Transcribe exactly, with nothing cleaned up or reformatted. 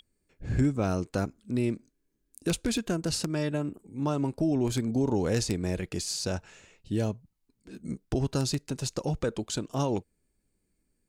hyvältä, niin jos pysytään tässä meidän maailman kuuluisin guru-esimerkissä ja puhutaan sitten tästä opetuksen alku,